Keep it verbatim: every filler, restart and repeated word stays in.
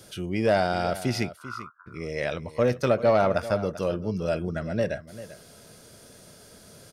su vida física, que a lo mejor esto lo acaba abrazando todo el mundo de alguna manera.